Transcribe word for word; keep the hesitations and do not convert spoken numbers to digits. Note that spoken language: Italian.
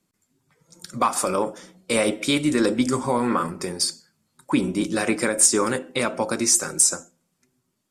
Buffalo è ai piedi delle Big Horn Mountains, quindi la ricreazione è a poca distanza.